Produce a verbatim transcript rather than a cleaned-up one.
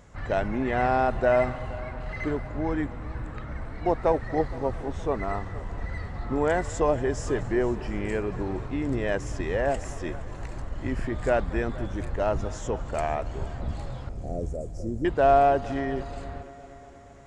caminhada, procure botar o corpo para funcionar. Não é só receber o dinheiro do I N S S e ficar dentro de casa socado. Mais atividade,